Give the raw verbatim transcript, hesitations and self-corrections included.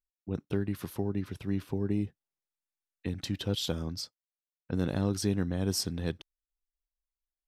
went thirty for forty for three forty and two touchdowns. And then Alexander Mattison had